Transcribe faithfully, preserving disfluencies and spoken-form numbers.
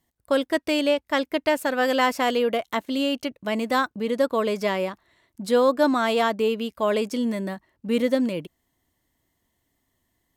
കൊൽക്കത്തയിലെ കൽക്കട്ട സർവകലാശാലയുടെ അഫിലിയേറ്റഡ് വനിതാ ബിരുദ കോളേജായ ജോഗമായാ ദേവി കോളേജിൽ നിന്ന് ബിരുദം നേടി.